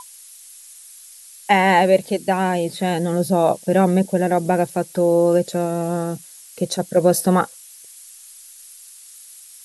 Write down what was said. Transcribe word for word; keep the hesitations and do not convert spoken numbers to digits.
Eh, perché dai, ceh, non lo so, però a me quella roba che ha fatto che c'ha che c'ha proposto ma